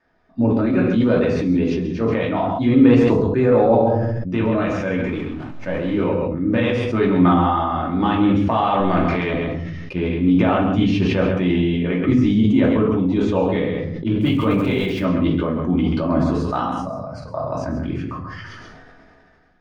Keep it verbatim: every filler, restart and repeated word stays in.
molto negativa, e adesso invece dice ok, no, io investo però devono essere green, cioè io investo in una mining farm che, che mi garantisce certi requisiti, e a quel punto io so che il Bitcoin che esce è un Bitcoin pulito, no? In sostanza, adesso la, la semplifico.